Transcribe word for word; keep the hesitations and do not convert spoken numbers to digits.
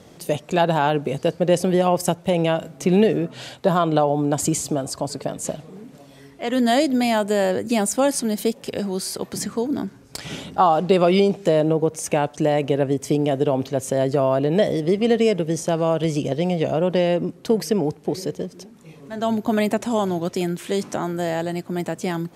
utveckla det här arbetet. Men det som vi har avsatt pengar till nu, det handlar om nazismens konsekvenser. Är du nöjd med gensvaret som ni fick hos oppositionen? Ja, det var ju inte något skarpt läge där vi tvingade dem till att säga ja eller nej. Vi ville redovisa vad regeringen gör och det togs emot positivt. Men de kommer inte att ha något inflytande eller ni kommer inte att jämka